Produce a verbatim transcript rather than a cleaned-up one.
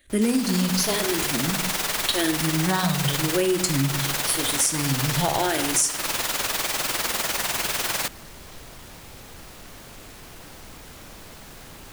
The lady examined him, turned him round and weighed him, so to say, with her eyes.